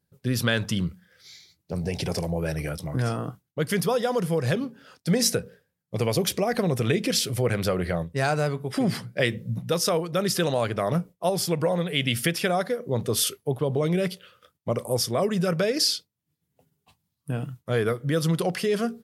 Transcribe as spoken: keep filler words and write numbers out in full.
dit is mijn team. Dan denk je dat het allemaal weinig uitmaakt. Ja. Maar ik vind het wel jammer voor hem, tenminste... Want er was ook sprake van dat de Lakers voor hem zouden gaan. Ja, dat heb ik ook. Oeh, hey, dat zou, dan is het helemaal gedaan. Hè? Als LeBron en A D fit geraken, want dat is ook wel belangrijk. Maar als Lowry daarbij is... Ja. Hey, dat, wie hadden ze moeten opgeven?